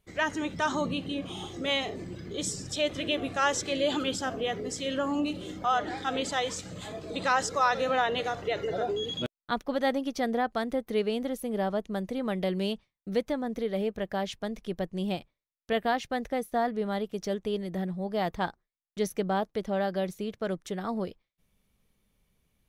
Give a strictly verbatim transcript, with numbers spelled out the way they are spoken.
प्राथमिकता होगी कि मैं इस क्षेत्र के विकास के लिए हमेशा प्रयत्नशील रहूंगी और हमेशा इस विकास को आगे बढ़ाने का प्रयत्न करूंगी। आपको बता दें कि चंद्रा पंत त्रिवेंद्र सिंह रावत मंत्रिमंडल में वित्त मंत्री रहे प्रकाश पंत की पत्नी है। प्रकाश पंत का इस साल बीमारी के चलते निधन हो गया था, जिसके बाद पिथौरागढ़ सीट पर उपचुनाव हुए।